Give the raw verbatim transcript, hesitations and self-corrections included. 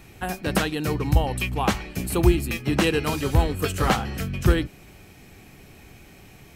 That's how you know to multiply. So easy, you get it on your own first try. Trig